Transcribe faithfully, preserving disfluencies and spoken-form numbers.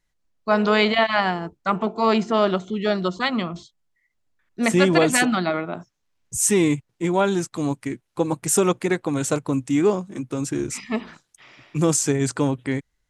cuando ella tampoco hizo lo suyo en dos años. Me Sí, está igual, so- estresando, la verdad. sí, igual es como que, como que solo quiere conversar contigo, entonces, no sé, es como que